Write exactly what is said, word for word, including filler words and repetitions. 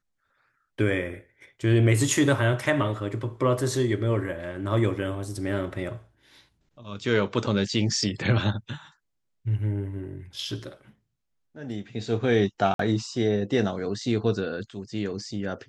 对，就是每次去都好像开盲盒，就不不知道这是有没有人，然后有人或是怎么样的朋友。哦，就有不同的惊喜，对吧？嗯哼，是的。那你平时会打一些电脑游戏或者主机游戏啊？